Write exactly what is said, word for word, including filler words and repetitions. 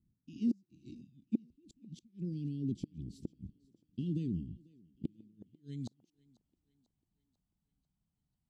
is chatter on all the channels all day long. Hearings.